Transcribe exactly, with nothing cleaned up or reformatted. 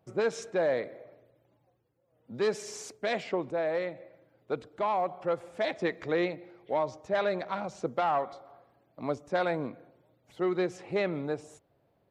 This day, this special day that God prophetically was telling us about and was telling through this hymn, this